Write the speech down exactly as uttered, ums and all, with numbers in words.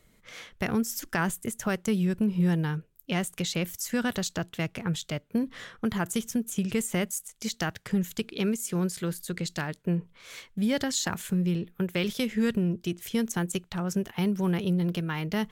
Bei uns zu Gast ist heute Jürgen Hürner. Er ist Geschäftsführer der Stadtwerke Amstetten und hat sich zum Ziel gesetzt, die Stadt künftig emissionslos zu gestalten. Wie er das schaffen will und welche Hürden die vierundzwanzigtausend EinwohnerInnen-Gemeinde